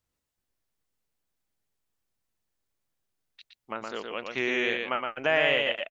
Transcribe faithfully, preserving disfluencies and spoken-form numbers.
มันสรุปมันคือมันมันได้